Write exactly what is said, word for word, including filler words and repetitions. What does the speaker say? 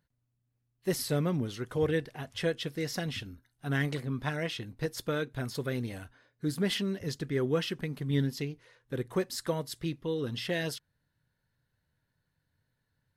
This sermon was recorded at Church of the Ascension, an Anglican parish in Pittsburgh, Pennsylvania, whose mission is to be a worshipping community that equips God's people and shares